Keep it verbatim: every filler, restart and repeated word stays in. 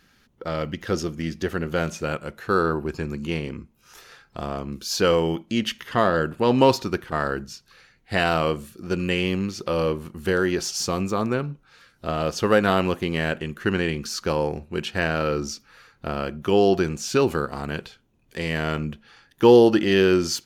uh, because of these different events that occur within the game. Um, so each card, well, most of the cards have the names of various sons on them. Uh, so right now I'm looking at Incriminating Skull, which has uh, gold and silver on it. And gold is